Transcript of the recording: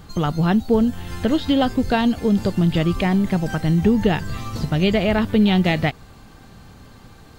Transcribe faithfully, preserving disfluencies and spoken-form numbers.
Pelabuhan pun terus dilakukan untuk menjadikan Kabupaten Duga sebagai daerah penyangga daerah